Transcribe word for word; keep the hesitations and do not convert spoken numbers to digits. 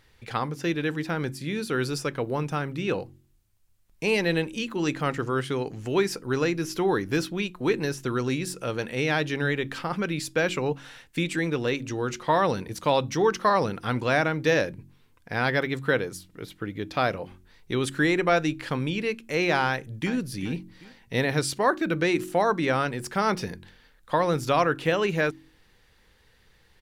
compensated every time it's used, or is this like a one-time deal? And in an equally controversial voice-related story, this week witnessed the release of an A I-generated comedy special featuring the late George Carlin. It's called George Carlin, I'm Glad I'm Dead. And I got to give credit, it's, it's a pretty good title. It was created by the comedic A I Dudesy, and it has sparked a debate far beyond its content. Carlin's daughter, Kelly, has